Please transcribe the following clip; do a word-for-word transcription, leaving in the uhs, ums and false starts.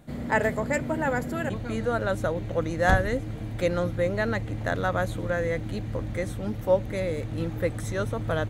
a recoger pues la basura. Y pido a las autoridades que nos vengan a quitar la basura de aquí porque es un foco infeccioso para